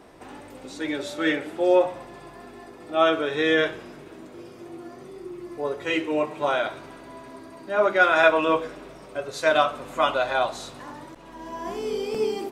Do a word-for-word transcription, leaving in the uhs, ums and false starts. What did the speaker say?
for singers three and four, and over here for the keyboard player. Now we're going to have a look at the setup for front of house.